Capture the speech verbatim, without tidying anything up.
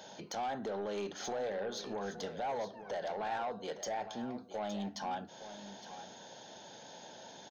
Time-delayed flares were developed that allowed the attacking plane time